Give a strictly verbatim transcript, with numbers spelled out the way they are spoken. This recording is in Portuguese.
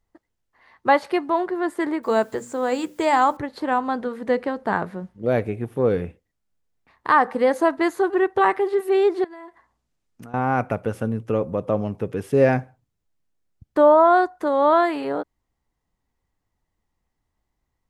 Mas que bom que você ligou, a pessoa ideal para tirar uma dúvida que eu tava. Ué, o que que foi? Ah, queria saber sobre placa de vídeo, né? Ah, tá pensando em tro- botar uma no teu P C? É? Tô, tô, e eu